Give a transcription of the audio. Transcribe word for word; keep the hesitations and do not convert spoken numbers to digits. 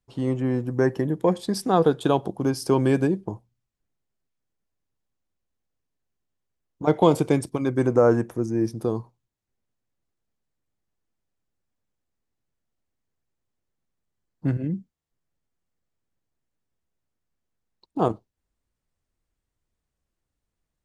pouquinho de, de back-end, eu posso te ensinar pra tirar um pouco desse teu medo aí, pô. Mas quando você tem disponibilidade pra fazer isso, então? Uhum. Ah,